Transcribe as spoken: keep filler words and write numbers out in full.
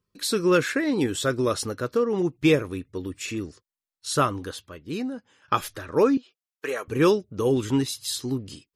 к соглашению, согласно которому первый получил сан господина, а второй приобрел должность слуги.